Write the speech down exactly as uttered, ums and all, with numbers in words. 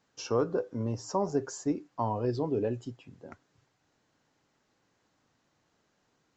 Chaude, mais sans excès en raison de l'altitude.